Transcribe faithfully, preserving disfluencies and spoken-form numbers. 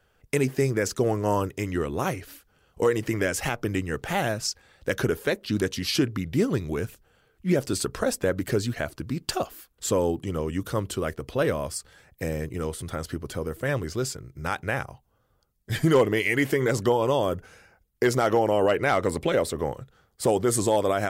anything that's going on in your life or anything that's happened in your past that could affect you that you should be dealing with, you have to suppress that because you have to be tough. So, you know, you come to like the playoffs and, you know, sometimes people tell their families, listen, not now. You know what I mean? Anything that's going on is not going on right now because the playoffs are going. So this is all that I have.